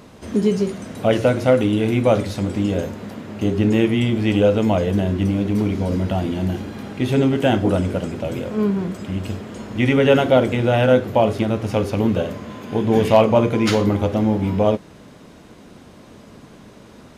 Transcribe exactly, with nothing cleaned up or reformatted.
जी जी अज तक साड़ी यही बदकिस्मती है कि जिन्ने भी वज़ीर आज़म आए ने जिन्नियां जमहूरी गौरमेंट आईयां ने किसी ने भी टाइम पूरा नहीं करन दिता गया। ठीक है जिहदी वजह ना करके ज़ाहिर है पॉलिसियां का तसलसल हुंदा है वो दो साल बाद कदी गौरमेंट खत्म हो गई बाद